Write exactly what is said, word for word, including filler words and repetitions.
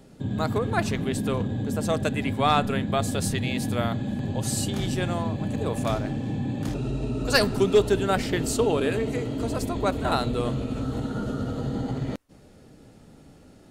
Ma come mai c'è questo, questa sorta di riquadro in basso a sinistra? Ossigeno. Ma che devo fare? Cos'è, un condotto di un ascensore? Che cosa sto guardando?